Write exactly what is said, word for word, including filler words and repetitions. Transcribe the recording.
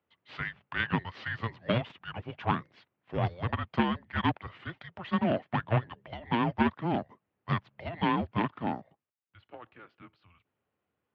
Save big on the season's most beautiful trends. For a limited time, get up to fifty percent off by going to Blue Nile dot com. That's Blue Nile dot com. This podcast episode is